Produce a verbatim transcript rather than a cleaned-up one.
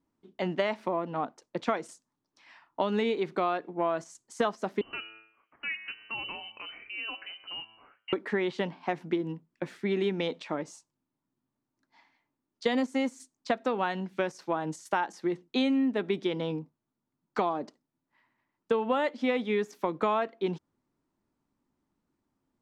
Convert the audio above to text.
and therefore not a choice. Only if God was self-sufficient would creation have been a freely made choice. Genesis chapter one, verse one starts with, "In the beginning, God." The word here used for God in